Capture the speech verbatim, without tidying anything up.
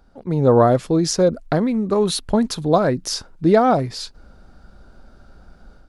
I don't mean the rifle, he said. I mean those points of lights. The eyes.